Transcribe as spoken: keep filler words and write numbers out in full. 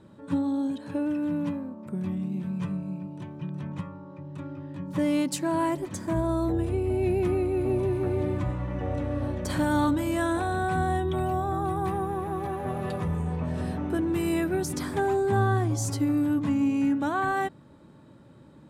Not her brain. They try to tell me, tell me I'm wrong, but mirrors tell lies to me. My